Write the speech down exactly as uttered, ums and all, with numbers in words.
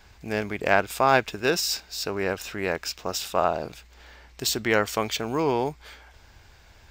And then we'd add five to this, so we have three x plus five. This would be our function rule.